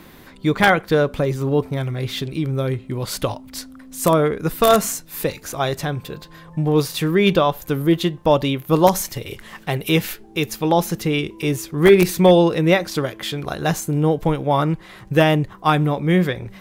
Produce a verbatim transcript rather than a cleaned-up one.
your character plays the walking animation even though you are stopped. So the first fix I attempted was to read off the rigid body velocity, and if its velocity is really small in the x direction, like less than zero point one, then I'm not moving.